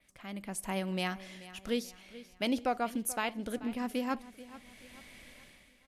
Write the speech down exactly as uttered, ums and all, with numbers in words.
Keine Kasteiung mehr. Sprich, wenn ich Bock auf einen zweiten, dritten Kaffee habe,